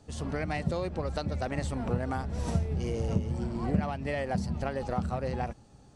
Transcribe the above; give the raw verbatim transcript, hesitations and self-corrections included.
Es un problema de todo y por lo tanto también es un problema eh, y una bandera de la Central de Trabajadores de la